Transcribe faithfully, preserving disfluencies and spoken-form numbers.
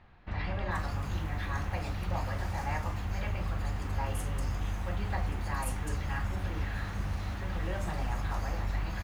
จะให้เวลากับน้องอิงนะคะแต่อย่างที่บอกไว้ตั้งแต่แรกว่าพี่ไม่ได้เป็นคนตัดสินใจเองคนที่ตัดสินใจคือคณะผู้บริหารซึ่งเขาเลือกมาแล้วค่ะว่าอยากจะให้